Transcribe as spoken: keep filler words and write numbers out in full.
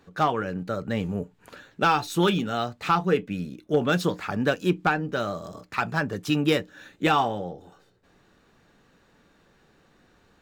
告人的内幕。那所以呢，他会比我们所谈的一般的谈判的经验要